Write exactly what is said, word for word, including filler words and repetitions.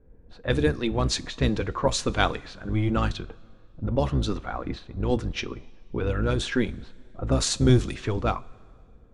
was evidently once extended across the valleys and were united, and the bottoms of the valleys in northern Chile, where there are no streams, are thus smoothly filled up.